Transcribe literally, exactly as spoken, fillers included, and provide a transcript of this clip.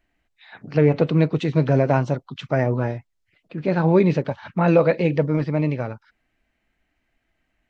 मतलब या तो तुमने कुछ इसमें गलत आंसर कुछ छुपाया हुआ है, क्योंकि ऐसा हो ही नहीं सकता। मान लो अगर एक डब्बे में से मैंने निकाला,